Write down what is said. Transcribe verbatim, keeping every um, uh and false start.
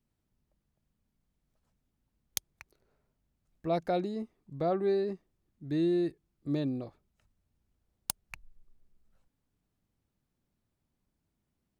Plakali balue be menno.